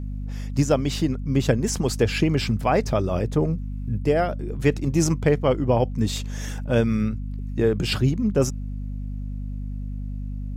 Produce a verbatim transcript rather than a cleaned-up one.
Dieser Mechanismus der chemischen Weiterleitung, der wird in diesem Paper überhaupt nicht ähm, äh, beschrieben. Das